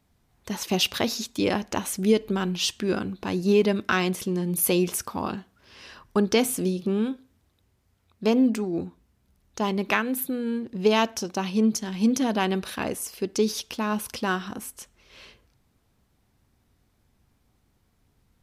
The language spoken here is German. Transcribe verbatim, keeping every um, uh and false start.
Das verspreche ich dir, das wird man spüren bei jedem einzelnen Sales Call. Und deswegen, wenn du deine ganzen Werte dahinter, hinter deinem Preis für dich glasklar hast,